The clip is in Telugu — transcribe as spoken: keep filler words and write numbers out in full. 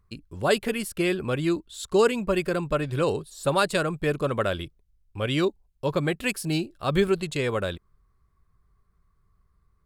వైఖరి స్కేల్ మరియు స్కోరింగ్ పరికరం పరిధిలో సమాచారం పేర్కొనబడాలి మరియు ఒక మెట్రిక్స్ ని అభివృద్ధి చేయబడాలి.